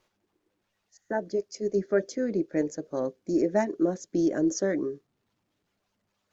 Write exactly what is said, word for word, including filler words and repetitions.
Subject to the fortuity principle, the event must be uncertain.